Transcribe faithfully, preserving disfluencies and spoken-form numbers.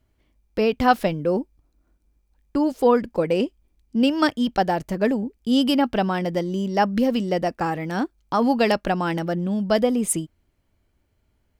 Petha ಫೆಂಡೊ, two-fold ಕೊಡೆ, ನಿಮ್ಮ ಈ ಪದಾರ್ಥಗಳು ಈಗಿನ ಪ್ರಮಾಣದಲ್ಲಿ ಲಭ್ಯವಿಲ್ಲದ ಕಾರಣ ಅವುಗಳ ಪ್ರಮಾಣವನ್ನು ಬದಲಿಸಿ.